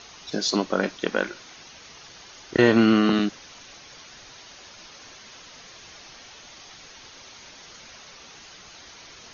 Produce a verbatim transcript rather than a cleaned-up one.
ce ne sono parecchie belle. Ehm...